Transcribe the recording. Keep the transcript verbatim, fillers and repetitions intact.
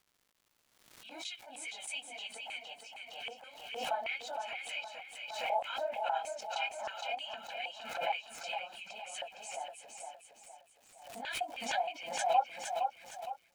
You should consider significant financial taxation and other advice to check out any information related to your unique services. Nothing contained in this podcast